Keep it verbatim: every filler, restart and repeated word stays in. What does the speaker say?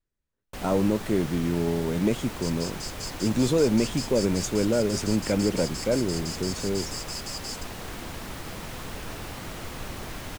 a uno que vivió en México, ¿no? Incluso de México a Venezuela debe ser un cambio radical, güey. Entonces,